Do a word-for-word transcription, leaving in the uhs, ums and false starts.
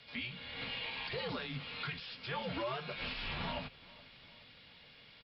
Pele could still run a